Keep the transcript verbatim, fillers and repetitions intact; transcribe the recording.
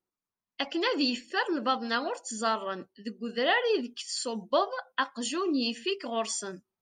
Akken ad yeffer lbaḍna ur ttẓarren, deg udrar ideg tṣubbeḍ aqjun yif-ik ɣur-sen.